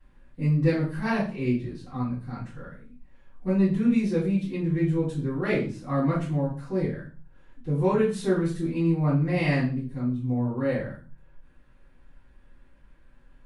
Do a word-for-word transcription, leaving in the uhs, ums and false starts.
In democratic ages, on the contrary, when the duties of each individual to the race are much more clear, devoted service to any one man becomes more rare.